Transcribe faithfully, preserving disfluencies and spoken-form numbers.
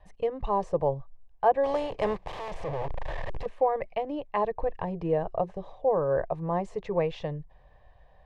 It's impossible, utterly impossible, to form any adequate idea of the horror of my situation.